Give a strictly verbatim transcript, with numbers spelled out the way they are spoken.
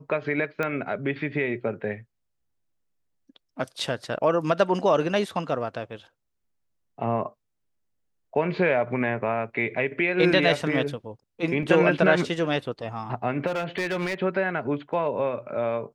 का selection BCCI करते हैं। अच्छा अच्छा, और मतलब उनको ऑर्गेनाइज कौन करवाता है फिर? अ, कौन से आपने कहा कि आईपीएल या इंटरनेशनल फिर मैचों को, इन जो इंटरनेशनल? अंतर्राष्ट्रीय जो मैच होते हैं, हाँ। अंतरराष्ट्रीय जो मैच होता है ना उसको